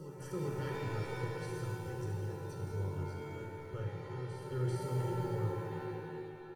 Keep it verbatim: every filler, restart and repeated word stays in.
Still the fact that there were some things that didn't take as long as, but there was, there was so many more